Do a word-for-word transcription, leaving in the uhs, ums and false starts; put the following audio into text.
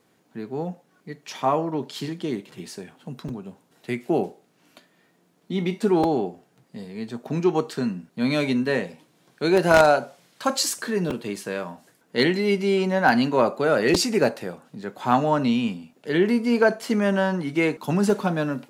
그리고 좌우로 길게 이렇게 돼 있어요. 송풍 구조 돼 있고, 이 밑으로 예, 이게 공조 버튼 영역인데 여기가 다 터치 스크린으로 돼 있어요. 엘이디는 아닌 것 같고요. 엘시디 같아요. 이제 광원이 엘이디 같으면은 이게 검은색 화면은